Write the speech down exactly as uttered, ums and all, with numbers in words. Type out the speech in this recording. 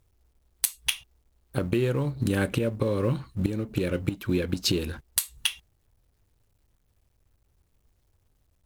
Abiro nyaka ki aboro bino pyera abic wi abicel.